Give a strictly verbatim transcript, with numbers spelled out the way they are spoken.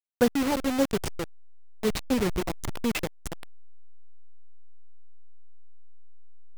but he had religious faith, which hindered the executions.